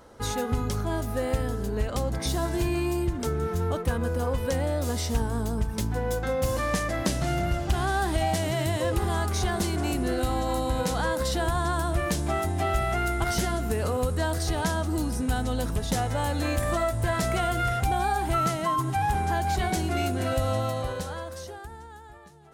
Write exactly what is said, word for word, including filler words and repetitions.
שהוא חבר לעוד קשרים, אותם אתה עובר לשווא. מה הם הקשרים אם לא עכשיו? עכשיו ועוד עכשיו הוא זמן הולך ושב על עקבותיו, כן. מה הם הקשרים אם לא